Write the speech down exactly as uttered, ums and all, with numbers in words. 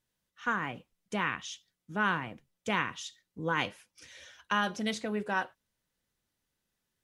high dash vibe dash life. Um, Tanishka, we've got